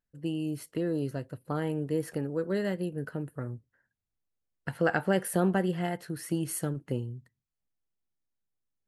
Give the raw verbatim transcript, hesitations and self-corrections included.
these theories, like the flying disc, and where, where did that even come from? I feel like I feel like somebody had to see something.